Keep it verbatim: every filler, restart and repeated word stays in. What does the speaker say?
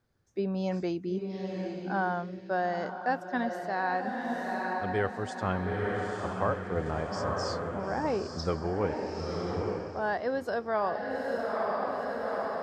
be me and baby. Um, but that's kinda sad. That'll be our first time apart for a night since Right. the boy. But it was overall